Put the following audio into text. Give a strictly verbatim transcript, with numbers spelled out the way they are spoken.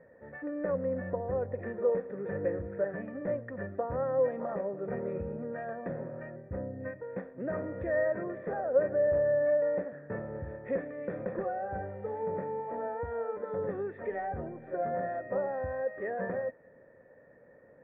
Não me importa que os outros pensem, nem que falem mal de mim, não. Não quero saber. E quando eles querem saber